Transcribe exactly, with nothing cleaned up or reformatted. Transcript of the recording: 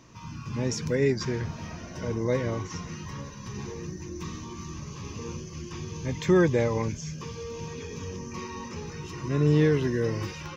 Nice waves here by the lighthouse. I toured that once, many years ago.